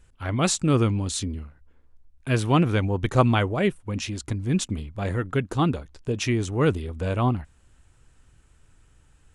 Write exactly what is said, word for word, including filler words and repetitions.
I must know them, Monseigneur, as one of them will become my wife when she has convinced me by her good conduct that she is worthy of that honor.